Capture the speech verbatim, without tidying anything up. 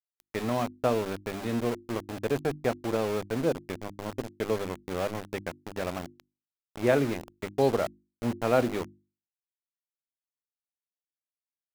que no ha estado defendiendo los intereses que ha jurado defender, que no son otros que los de los ciudadanos de Castilla-La Mancha. Y alguien que cobra un salario